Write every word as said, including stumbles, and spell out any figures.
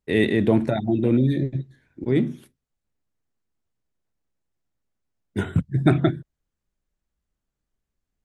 Et, et donc, tu as abandonné, oui?